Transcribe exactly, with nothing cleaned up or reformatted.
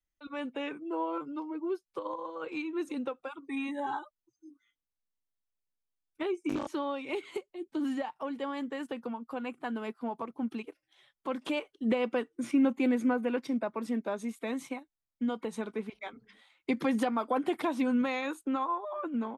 Realmente no, no me gustó y me siento perdida. Ay, sí soy. Entonces ya últimamente estoy como conectándome como por cumplir. Porque de- si no tienes más del ochenta por ciento de asistencia, no te certifican. Y pues ya me aguanté casi un mes. No, no.